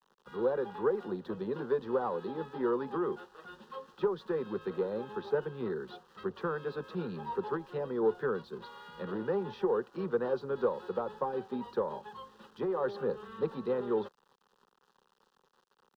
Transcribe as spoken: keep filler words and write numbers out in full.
who added greatly to the individuality of the early group. Joe stayed with the gang for seven years, returned as a teen for three cameo appearances, and remained short even as an adult, about five feet tall. J R. Smith, Mickey Daniels.